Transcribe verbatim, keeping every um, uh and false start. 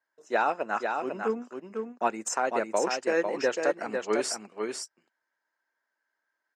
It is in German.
Jahre nach Jahre Gründung, nach Gründung war die Zahl, war der, die Baustellen Zahl der Baustellen in der Stadt am, der größten. Stadt am größten.